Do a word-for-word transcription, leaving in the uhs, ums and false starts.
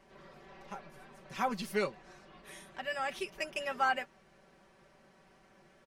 How, how would you feel? I don't know, I keep thinking about it.